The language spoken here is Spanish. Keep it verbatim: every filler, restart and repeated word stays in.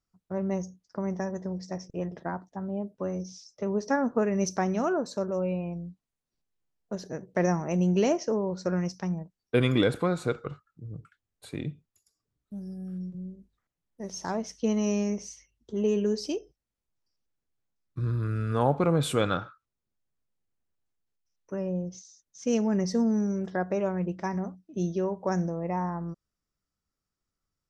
A ver, me has comentado que te gusta así el rap también, pues, ¿te gusta mejor en español o solo en, o sea, perdón, en inglés o solo en español? En inglés puede ser, pero ujú, sí. Mm, ¿sabes quién es Lil Uzi? Mm, No, pero me suena. Pues sí, bueno, es un rapero americano y yo cuando era